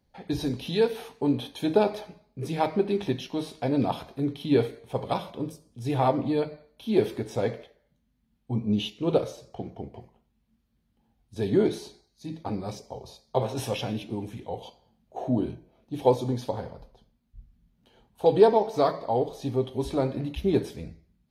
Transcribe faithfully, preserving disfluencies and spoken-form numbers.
ist in Kiew und twittert, sie hat mit den Klitschkos eine Nacht in Kiew verbracht und sie haben ihr Kiew gezeigt und nicht nur das. Punkt, Punkt, Punkt. Seriös, sieht anders aus, aber es ist wahrscheinlich irgendwie auch cool. Die Frau ist übrigens verheiratet. Frau Baerbock sagt auch, sie wird Russland in die Knie zwingen.